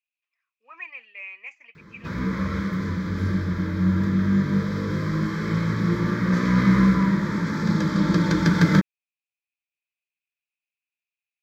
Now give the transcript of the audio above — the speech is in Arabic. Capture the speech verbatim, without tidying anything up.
ومن الناس اللي بتديله